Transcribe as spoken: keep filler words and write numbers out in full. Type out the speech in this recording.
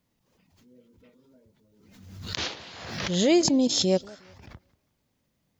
жизнь мехек